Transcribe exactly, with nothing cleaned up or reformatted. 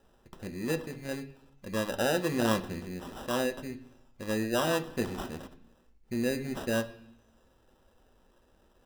politically, and on all the mountains in a society of a large citizen, he made himself